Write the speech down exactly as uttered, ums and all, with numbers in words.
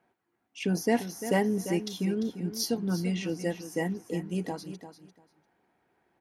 Joseph Zen Zekiun, surnommé Joseph Zen, est né dans une